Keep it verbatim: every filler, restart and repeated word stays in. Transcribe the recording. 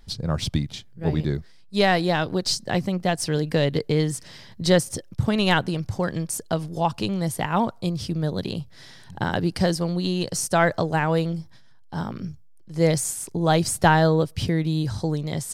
in our speech, right. what we do. Yeah, yeah, which I think that's really good, is just pointing out the importance of walking this out in humility. Uh, because when we start allowing um, this lifestyle of purity, holiness